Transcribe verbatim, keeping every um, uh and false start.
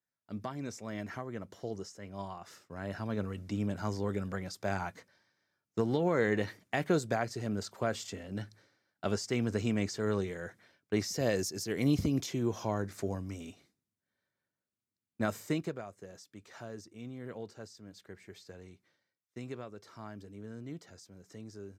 I'm buying this land. How are we going to pull this thing off, right? How am I going to redeem it? How's the Lord going to bring us back? The Lord echoes back to him this question of a statement that he makes earlier, but he says, is there anything too hard for me? Now think about this, because in your Old Testament scripture study, think about the times, and even in the New Testament, the things that